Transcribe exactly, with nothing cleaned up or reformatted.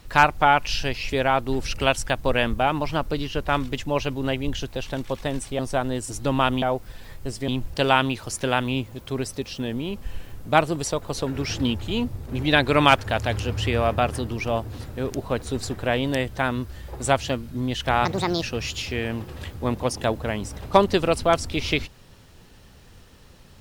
Karpacz, Świeradów, Szklarska Poręba. Można powiedzieć, że tam być może był największy też ten potencjał związany z domami, z hotelami, hostelami turystycznymi. Bardzo wysoko są duszniki. Gmina Gromadka także przyjęła bardzo dużo uchodźców z Ukrainy. Tam zawsze mieszkała duża mniejszość łemkowska, ukraińska. Kąty wrocławskie się